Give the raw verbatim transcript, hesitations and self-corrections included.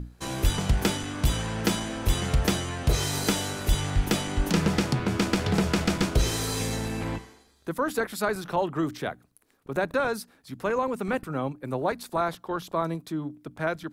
The first exercise is called groove check. What that does is you play along with the metronome and the lights flash corresponding to the pads you're